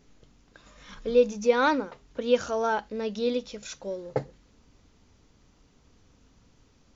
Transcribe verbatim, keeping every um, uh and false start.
Леди Диана приехала на гелике в школу.